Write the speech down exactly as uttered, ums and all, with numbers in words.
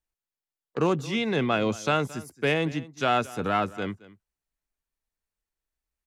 Rodziny mają szansę spędzić czas razem.